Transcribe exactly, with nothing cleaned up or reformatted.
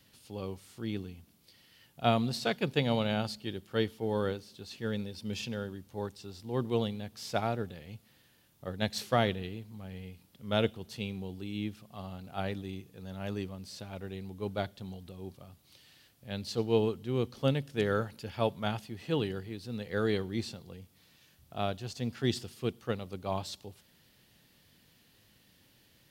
flow freely. Um, the second thing I want to ask you to pray for is just hearing these missionary reports is, Lord willing, next Saturday or next Friday, my medical team will leave on I leave, and then I leave on Saturday, and we'll go back to Moldova. And so we'll do a clinic there to help Matthew Hillier. He was in the area recently. Uh, just increase the footprint of the gospel.